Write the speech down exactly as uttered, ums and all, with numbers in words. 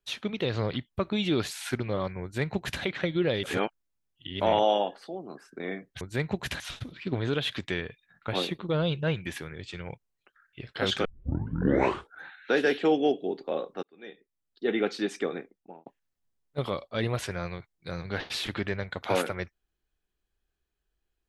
宿みたいにその一泊以上するのは、あの、全国大会ぐらいいや、いいね。ああ、そうなんですね。全国大会結構珍しくて、合はい。宿がない、ないんですよね、うちの、いや、通ってる。確かに。大体強豪校とかだとね、やりがちですけどね。まなんかありますよね、あの、あの合宿でなんかあ、はい。パスタめ